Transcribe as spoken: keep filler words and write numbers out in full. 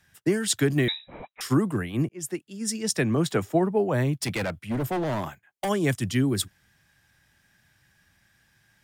There's good news. TruGreen is the easiest and most affordable way to get a beautiful lawn. All you have to do is